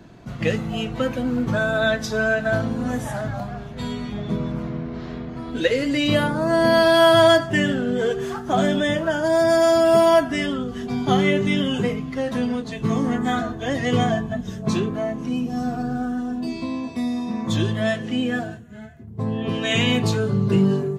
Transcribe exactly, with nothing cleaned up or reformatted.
कहीं बदल ना जाना ले लिया दिल, हाय मेरा दिल, हाय दिल लेकर मुझको ना बहलाना, चुरा लिया चुरा लिया ने जो दिल